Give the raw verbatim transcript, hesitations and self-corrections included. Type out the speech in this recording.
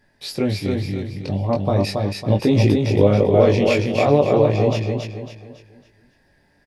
estrangeiro. Então, rapaz, não tem jeito. Ou a gente fala, ou a gente